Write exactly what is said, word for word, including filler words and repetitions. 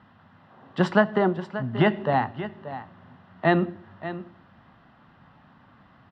Just let them just let get them that. Get that. And and